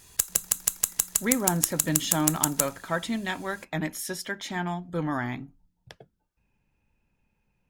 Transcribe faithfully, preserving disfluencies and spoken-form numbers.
Reruns have been shown on both Cartoon Network and its sister channel Boomerang.